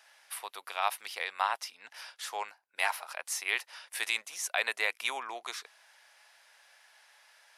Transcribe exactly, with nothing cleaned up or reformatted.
Fotograf Michael Martin schon mehrfach erzählt, für den dies eine der geologisch